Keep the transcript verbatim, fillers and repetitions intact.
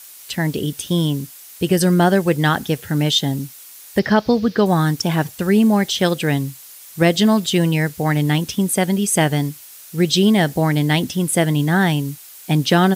turned eighteen because her mother would not give permission. The couple would go on to have three more children: Reginald Junior, born in nineteen seventy-seven, Regina, born in nineteen seventy-nine, and Jonathan